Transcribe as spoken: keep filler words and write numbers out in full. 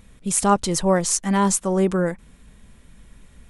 He stopped his horse and asked the laborer,